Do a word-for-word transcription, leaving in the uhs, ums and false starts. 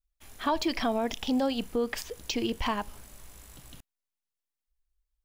How to convert Kindle eBooks to E P U B.